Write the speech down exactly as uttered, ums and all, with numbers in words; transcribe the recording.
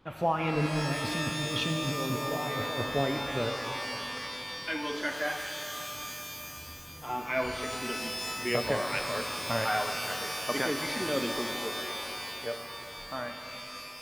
to fly into no racing conditions or fly for flight, but I will check that. Um, I always check C W V F R okay. I R. All right. I always check it. Okay. Because you should know there's a Yep. All right.